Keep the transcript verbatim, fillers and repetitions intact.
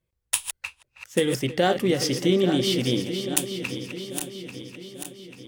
Theluthi tatu ya sitini ni ishirini.